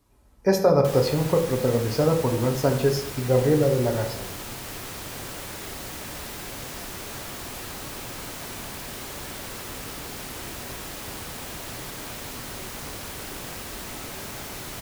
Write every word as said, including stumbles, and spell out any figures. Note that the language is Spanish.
Esta adaptación fue protagonizada por Iván Sánchez y Gabriela de la Garza.